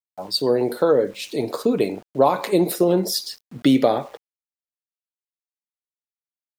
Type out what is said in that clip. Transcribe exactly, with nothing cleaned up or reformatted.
were encouraged, including rock-influenced bebop,